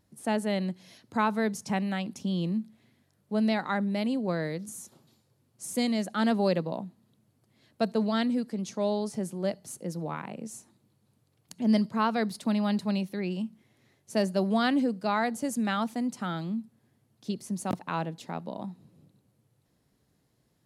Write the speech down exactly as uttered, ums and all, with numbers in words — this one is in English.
It says in Proverbs ten nineteen, when there are many words, sin is unavoidable, but the one who controls his lips is wise. And then Proverbs twenty-one twenty-three says, the one who guards his mouth and tongue keeps himself out of trouble.